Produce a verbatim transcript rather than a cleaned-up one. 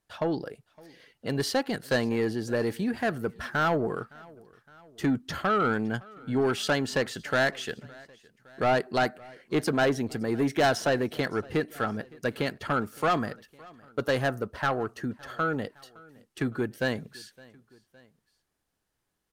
Totally. And the second thing is, is that if you have the power to turn your same-sex attraction, right? Like, it's amazing to me. These guys say they can't repent from it. They can't turn from it, but they have the power to turn it to good things.